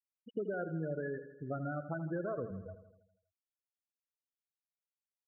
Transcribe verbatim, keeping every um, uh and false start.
رو در میاره و نه پنجره رو میبره.